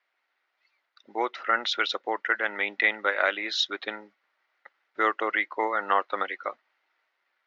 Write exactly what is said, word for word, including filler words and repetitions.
Both fronts were supported and maintained by allies within Puerto Rico and North America.